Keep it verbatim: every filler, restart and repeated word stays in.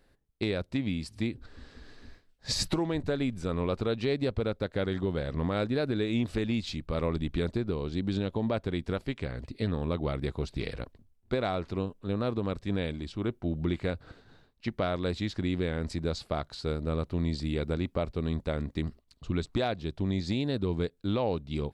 e attivisti strumentalizzano la tragedia per attaccare il governo, ma al di là delle infelici parole di Piantedosi bisogna combattere i trafficanti e non la Guardia Costiera. Peraltro Leonardo Martinelli su Repubblica ci parla e ci scrive anzi da Sfax, dalla Tunisia, da lì partono in tanti, sulle spiagge tunisine dove l'odio